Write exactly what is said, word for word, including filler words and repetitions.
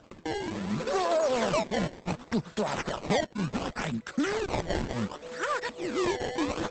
Du hast ja ein Kühl.